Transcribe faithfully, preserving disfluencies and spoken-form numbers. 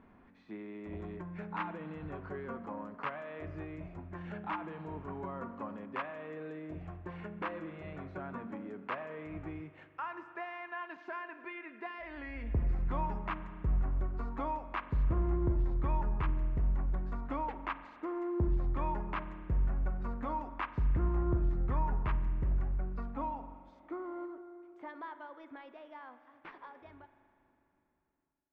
Shit, I've been in the crib going crazy. I've been moving work on the daily. Baby, ain't you tryna be a baby? Understand, I'm just trying to be the daily. Scoop, scoop, scoop, scoop, scoop, scoop, scoop, scoop, scoop. Tomorrow is my day off. All them